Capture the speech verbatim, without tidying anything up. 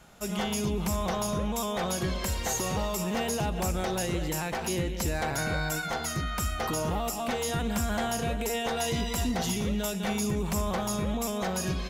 हमर सभेला बनल जाके चाँद कह के अन्हार गेलै जिंदगी हमर।